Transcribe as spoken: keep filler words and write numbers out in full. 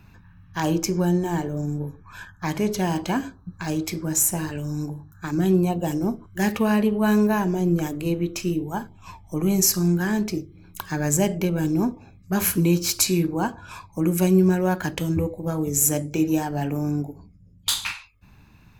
ayitibwa Nnaalongo ate taata ayitibwa Ssaalongo. Amannya gano gatwalibwa nga amannya ag'ebitiibwa olw'ensonga nti abazadde bano bafuna ekitiibwa oluvannyuma lwa Katonda okubawa ezzadde ly'abalongo.